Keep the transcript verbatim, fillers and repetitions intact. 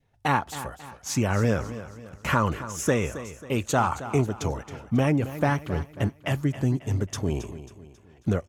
Apps for C R M, accounting, sales, H R, inventory, manufacturing, and everything in between. And they're